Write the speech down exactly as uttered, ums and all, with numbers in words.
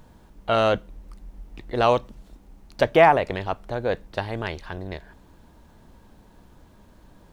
เออเราจะแก้อะไรกันไหมครับถ้าเกิดจะให้ใหม่อีกครั้งนึงเนี่ย